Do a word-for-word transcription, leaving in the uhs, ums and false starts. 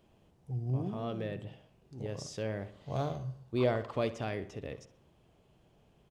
Ooh. Mohammed. Yes, sir. Wow. We are quite tired today.